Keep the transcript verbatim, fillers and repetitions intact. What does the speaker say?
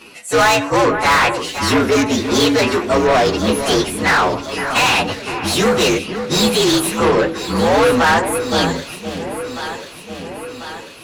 So I hope that you will be able to avoid mistakes now and you will easily score more marks in